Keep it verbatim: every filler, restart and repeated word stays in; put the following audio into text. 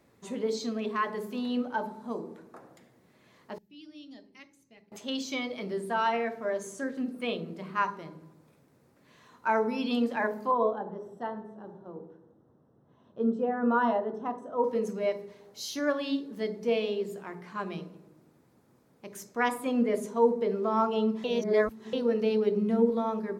Traditionally had the theme of hope, a feeling of expectation and desire for a certain thing to happen. Our readings are full of this sense of hope. In Jeremiah, the text opens with, "Surely the days are coming," expressing this hope and longing in their day when they would no longer